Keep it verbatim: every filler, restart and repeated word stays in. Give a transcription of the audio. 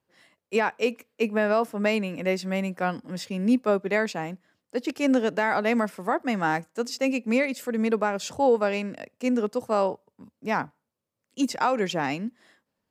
Ja, ik, ik ben wel van mening, en deze mening kan misschien niet populair zijn, dat je kinderen daar alleen maar verward mee maakt. Dat is denk ik meer iets voor de middelbare school, waarin kinderen toch wel ja, iets ouder zijn.